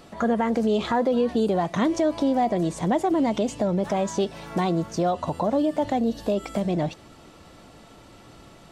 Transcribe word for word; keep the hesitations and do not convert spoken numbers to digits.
この番組 How do you feel は感情キーワードに様々なゲストをお迎えし、毎日を心豊かに生きていくための